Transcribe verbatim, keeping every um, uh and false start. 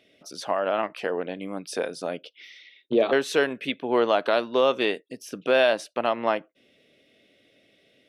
It's hard. I don't care what anyone says. Like, yeah, there's certain people who are like, I love it. It's the best. But I'm like,